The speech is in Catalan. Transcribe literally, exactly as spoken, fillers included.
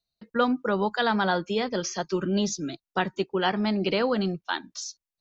El plom provoca la malaltia del saturnisme, particularment greu en infants.